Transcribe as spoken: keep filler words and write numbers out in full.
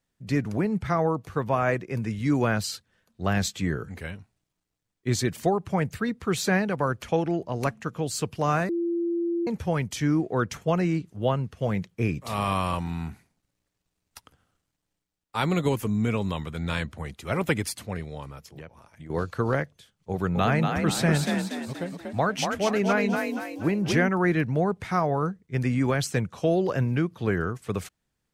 did wind power provide in the U S last year? Okay. Is it four point three percent of our total electrical supply, nine point two, or twenty-one point eight? Um, I'm going to go with the middle number, the nine point two. I don't think it's twenty-one. That's a little yep. high. You are correct. Over, Over nine percent. nine percent. Okay, okay. March twenty-ninth, wind generated more power in the U S than coal and nuclear for the